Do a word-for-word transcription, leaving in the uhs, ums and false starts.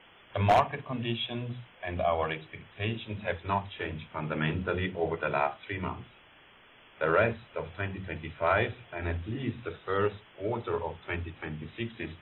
The market conditions and our expectations have not changed fundamentally over the last three months. The rest of twenty twenty-five and at least the first quarter of twenty twenty-six is